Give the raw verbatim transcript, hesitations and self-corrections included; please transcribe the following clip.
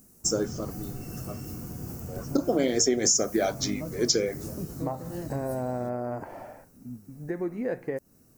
e farmi, farmi... Tu come sei messo a viaggi invece? Ma uh, devo dire che